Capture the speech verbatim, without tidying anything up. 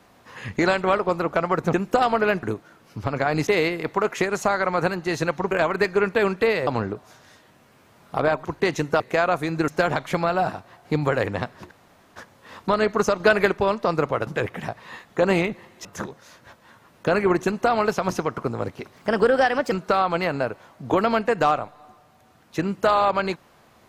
ఇలాంటి వాళ్ళు కొందరు కనబడుతుంది. చింతామణులు అంటాడు మనకు ఆయన ఇస్తే ఎప్పుడో క్షీరసాగర మథనం చేసినప్పుడు ఎవరి దగ్గర ఉంటే ఉంటే అమణులు అవి పుట్టే చింత కేర్ ఆఫ్ ఇంద్రుస్తాడు అక్షమాల ఇంబడైన. మనం ఇప్పుడు స్వర్గానికి వెళ్ళిపోవాలని తొందరపడుతుంటారు ఇక్కడ. కానీ కనుక ఇప్పుడు చింతామణి సమస్య పట్టుకుంది మనకి. కానీ గురువుగారేమో చింతామణి అన్నారు. గుణం అంటే దారం. చింతామణి